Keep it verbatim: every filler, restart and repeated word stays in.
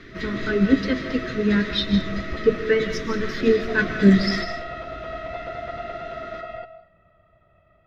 A eutectic reaction depends on a few factors.